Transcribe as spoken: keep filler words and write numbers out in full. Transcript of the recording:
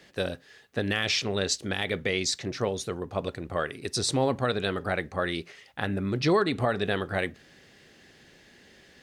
The the nationalist MAGA base controls the Republican Party. It's a smaller part of the Democratic Party, and the majority part of the Democratic